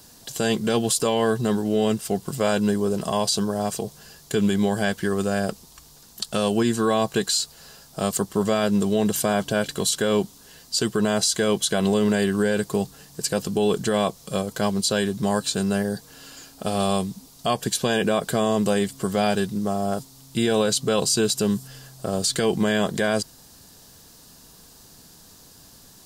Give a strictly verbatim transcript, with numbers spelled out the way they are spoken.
To thank Double Star number one for providing me with an awesome rifle. Couldn't be more happier with that. Uh, Weaver Optics uh, for providing the one to five tactical scope. Super nice scope. It's got an illuminated reticle. It's got the bullet drop uh, compensated marks in there. Um, Optics Planet dot com, they've provided my E L S belt system, uh, scope mount. Guys,